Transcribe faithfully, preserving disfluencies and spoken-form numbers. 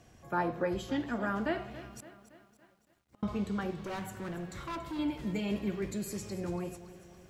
vibration around it. Bump into my desk when I'm talking, then it reduces the noise